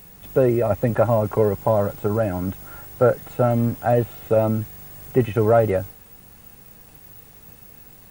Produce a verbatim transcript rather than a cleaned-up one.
to be, I think, a hardcore of pirates around, but um, as um, digital radio.